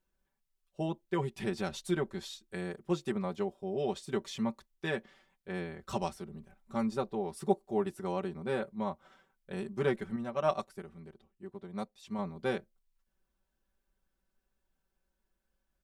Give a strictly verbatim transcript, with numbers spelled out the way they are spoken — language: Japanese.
放っておいて、じゃあ出力し、えー、ポジティブな情報を出力しまくって、えー、カバーするみたいな感じだとすごく効率が悪いので、まあえー、ブレーキを踏みながらアクセルを踏んでるということになってしまうので、